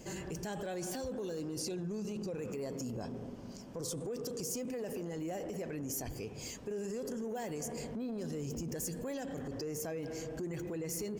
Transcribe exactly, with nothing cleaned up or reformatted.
Está atravesado por la dimensión lúdico-recreativa. Por supuesto que siempre la finalidad es de aprendizaje, pero desde otros lugares, niños de distintas escuelas, porque ustedes saben que una escuela es centro